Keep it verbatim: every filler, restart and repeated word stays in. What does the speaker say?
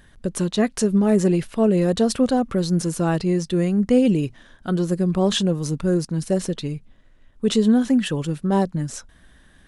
But such acts of miserly folly are just what our present society is doing daily under the compulsion of a supposed necessity, which is nothing short of madness.